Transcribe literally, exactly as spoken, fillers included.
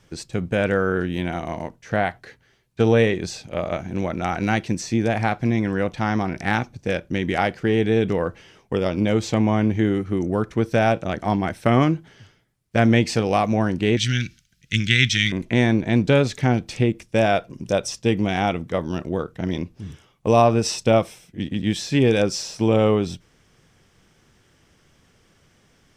is to better, you know, track delays uh, and whatnot. And I can see that happening in real time on an app that maybe I created or or that I know someone who who worked with that, like on my phone. That makes it a lot more engagement engaging and and does kind of take that that stigma out of government work. I mean, mm. a lot of this stuff, you, you see it as slow as